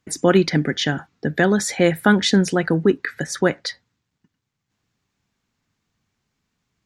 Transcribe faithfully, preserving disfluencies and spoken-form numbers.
its body temperature, the vellus hair functions like a wick for sweat.